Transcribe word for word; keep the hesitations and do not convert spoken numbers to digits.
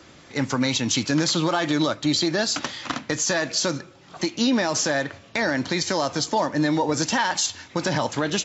information sheets. And this is what I do. Look, do you see this? It said, so the email said, Aaron, please fill out this form. And then what was attached was a health registration.